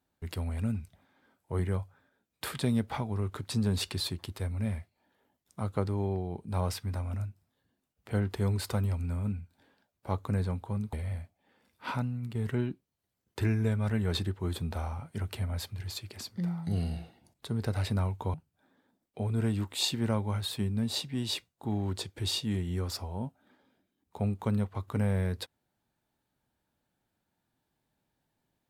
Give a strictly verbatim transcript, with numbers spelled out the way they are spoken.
경우에는 오히려 투쟁의 파고를 급진전시킬 수 있기 때문에 아까도 나왔습니다마는 별 대응 수단이 없는 박근혜 정권의 한계를 딜레마를 여실히 보여준다, 이렇게 말씀드릴 수 있겠습니다. 음. 좀 이따 다시 나올 거, 오늘의 육십이라고 할 수 있는 십이, 십구 집회 시위에 이어서 공권력 박근혜